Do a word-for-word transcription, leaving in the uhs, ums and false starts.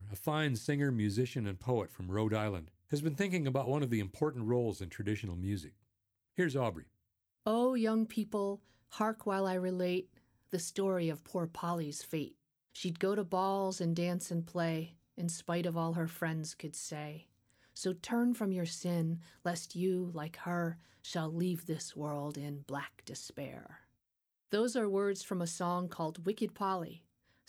a fine singer, musician, and poet from Rhode Island, has been thinking about one of the important roles in traditional music. Here's Aubrey. Oh, young people, hark while I relate the story of poor Polly's fate. She'd go to balls and dance and play, in spite of all her friends could say. So turn from your sin, lest you, like her, shall leave this world in black despair. Those are words from a song called Wicked Polly,